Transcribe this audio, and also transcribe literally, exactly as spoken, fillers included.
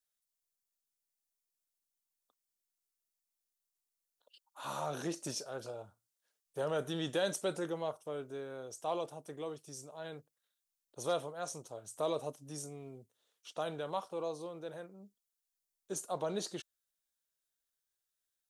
Ah, richtig, Alter. Wir haben ja irgendwie Dance Battle gemacht, weil der Star-Lord hatte, glaube ich, diesen einen. Das war ja vom ersten Teil. Star-Lord hatte diesen Stein der Macht oder so in den Händen, ist aber nicht